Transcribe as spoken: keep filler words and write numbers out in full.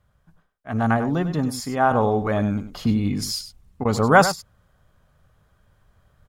And then I lived in Seattle when Keyes was arrested.